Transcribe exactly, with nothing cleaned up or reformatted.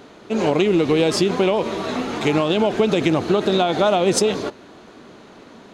Horrible lo que voy a decir, pero que nos demos cuenta y que nos exploten la cara a veces.